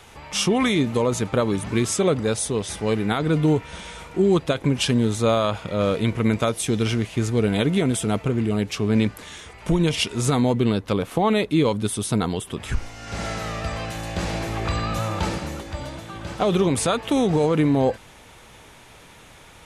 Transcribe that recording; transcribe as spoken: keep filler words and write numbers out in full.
čuli, dolaze pravo iz Brisela gde su osvojili nagradu u takmičenju za uh, implementaciju održivih izvora energije. Oni su napravili onaj čuveni punjač za mobilne telefone i ovde su sa nama u studiju. A u drugom satu govorimo